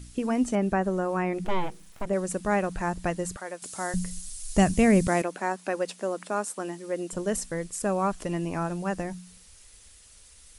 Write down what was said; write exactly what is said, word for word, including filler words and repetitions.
He went in by the low iron gate, for there was a bridle path by this part of the park, that very bridle path by which Philip Jocelyn had ridden to Lisford so often in the autumn weather.